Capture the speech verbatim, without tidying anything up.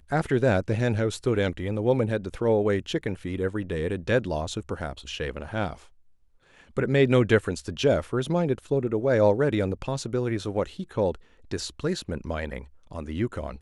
After that, the hen house stood empty, and the woman had to throw away chicken feed every day at a dead loss of perhaps a shave and a half. But it made no difference to Jeff, for his mind had floated away already on the possibilities of what he called displacement mining on the Yukon.